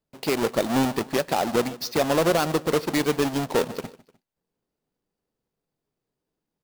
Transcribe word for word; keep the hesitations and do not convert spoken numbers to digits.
che localmente qui a Cagliari stiamo lavorando per offrire degli incontri.